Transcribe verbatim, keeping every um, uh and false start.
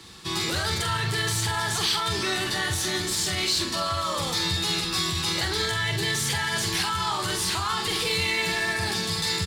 Well, darkness has a hunger that's insatiable, and lightness has a call that's hard to hear.